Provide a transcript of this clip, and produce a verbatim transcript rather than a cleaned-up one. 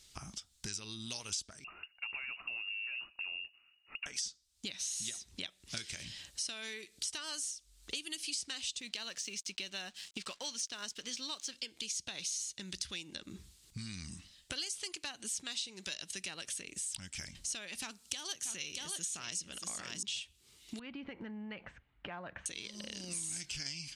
that. There's a lot of space. Space. Yes. Yeah. Yep. Okay. So stars, even if you smash two galaxies together, you've got all the stars, but there's lots of empty space in between them. Hmm. But let's think about the smashing bit of the galaxies. Okay. So if our galaxy, our galaxy is the size of an orange, where do you think the next galaxy is? Oh, okay.